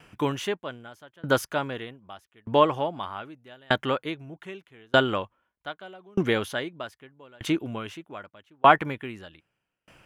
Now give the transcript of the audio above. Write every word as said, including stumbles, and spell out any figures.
एकुणशे पन्नासाच्या दशकामेरेन बास्केटबॉल हो महाविद्यालयांतलो एक मुखेल खेळ जाल्लो, ताका लागून वेवसायीक बास्केटबॉलाची उमळशीक वाडपाची वाट मेकळी जाली.